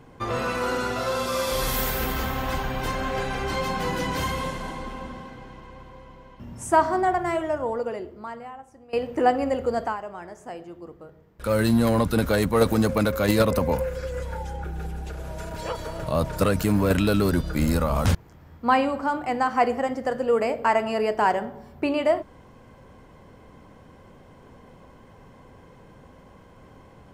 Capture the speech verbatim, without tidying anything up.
സഹനടനായുള്ള റോളുകളിൽ മലയാള സിനിമയിൽ തിളങ്ങി നിൽക്കുന്ന താരമാണ് സൈജു കുറുപ്പ്. കഴിഞ്ഞ ഓണത്തിന് കൈപ്പഴ കുഞ്ഞപ്പന്റെ കൈയറുത്തപ്പോ അത്രയ്ക്കും വരില്ലല്ലോ ഒരു പീറാട്. മയൂഖം എന്ന ഹരിഹരൻ ചിത്രത്തിലൂടെ അരങ്ങേറിയ താരം പിന്നീട്